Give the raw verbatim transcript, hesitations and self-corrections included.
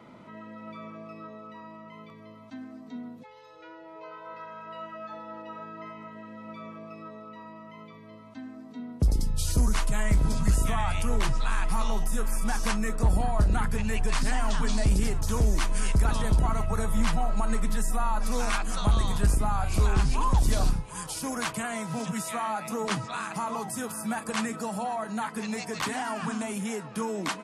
Through. Hollow dip, smack a nigga hard, knock a nigga down when they hit dude. Got that product, whatever you want, my nigga just slide through. My nigga just slide through. Yeah, shooter gang when we slide through. Hollow tip, smack a nigga hard, knock a nigga down when they hit dude.